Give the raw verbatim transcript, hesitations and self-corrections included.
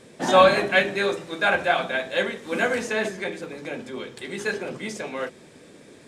So it, I, it was without a doubt that every whenever he says he's going to do something, he's going to do it. If he says he's going to be somewhere,